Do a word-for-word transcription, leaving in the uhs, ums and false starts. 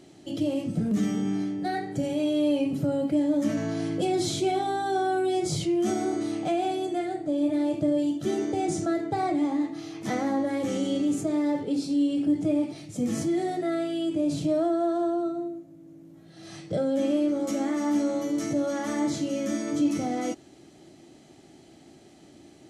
He came through, nothing for girl. It's sure, it's true. Ain't nothing I to ikite shimattara amari ni sabishikute setsunai desho. Doremo ga honto wa shinjitai.